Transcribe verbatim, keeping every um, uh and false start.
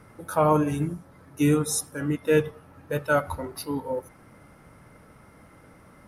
Cowling gills permitted better control of